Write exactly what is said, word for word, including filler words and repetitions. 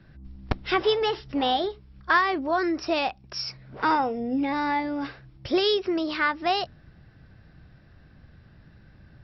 Have you missed me? I want it. Oh, no. Please me have it.